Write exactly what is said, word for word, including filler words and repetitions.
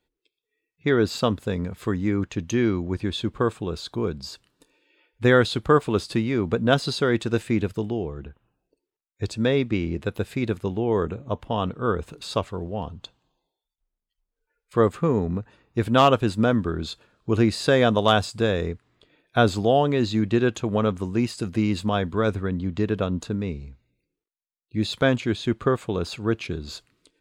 Here is something for you to do with your superfluous goods. They are superfluous to you, but necessary to the feet of the Lord. It may be that the feet of the Lord upon earth suffer want. For of whom, if not of his members, will he say on the last day, As long as you did it to one of the least of these my brethren, you did it unto me. You spent your superfluous riches,